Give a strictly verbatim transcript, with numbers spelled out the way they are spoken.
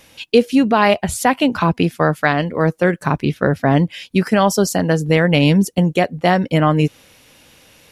If you buy a second copy for a friend or a third copy for a friend, you can also send us their names and get them in on these